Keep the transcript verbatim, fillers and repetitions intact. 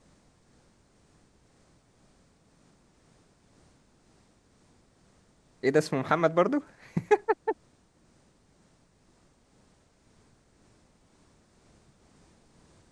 ايه ده اسمه محمد برضو؟